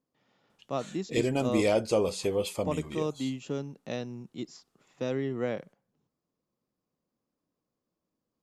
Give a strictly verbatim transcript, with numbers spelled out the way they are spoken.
But this eren is enviats a les seves famílies. Decision and it's very rare.